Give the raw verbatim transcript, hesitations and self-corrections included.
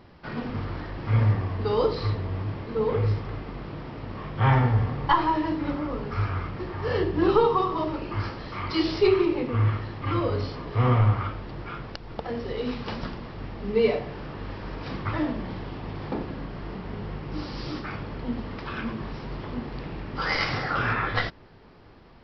Los, los. Ah, los. Los. Jessie. Los. Also ich. Mehr.